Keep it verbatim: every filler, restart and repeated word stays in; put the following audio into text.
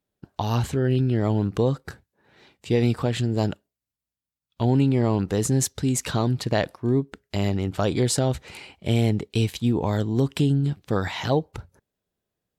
authoring your own book. If you have any questions on owning your own business, please come to that group and invite yourself. And if you are looking for help